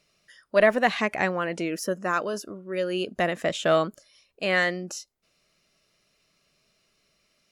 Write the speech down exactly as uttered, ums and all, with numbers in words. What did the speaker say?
whatever the heck I want to do. So that was really beneficial. And